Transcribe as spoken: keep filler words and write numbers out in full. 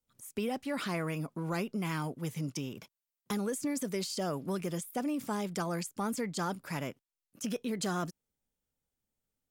Speed up your hiring right now with Indeed. And listeners of this show will get a seventy-five dollars sponsored job credit to get your jobs